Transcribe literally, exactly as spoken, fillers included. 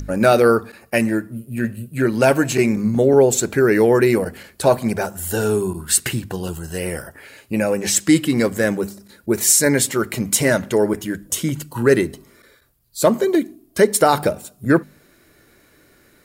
another, and you're you're you're leveraging moral superiority or talking about those people over there, you know, and you're speaking of them with with sinister contempt or with your teeth gritted. Something to take stock of. You're